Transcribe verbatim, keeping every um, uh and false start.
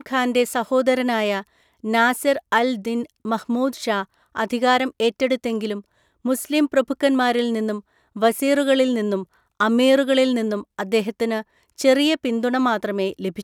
ഖാന്റെ സഹോദരനായ നാസിർ അൽ ദിൻ മഹ്മൂദ് ഷാ അധികാരം ഏറ്റെടുത്തെങ്കിലും മുസ്ലിം പ്രഭുക്കന്മാരിൽ നിന്നും വസീറുകളിൽ നിന്നും അമീറുകളിൽ നിന്നും അദ്ദേഹത്തിന് ചെറിയ പിന്തുണ മാത്രമേ ലഭിച്ചുള്ളൂ.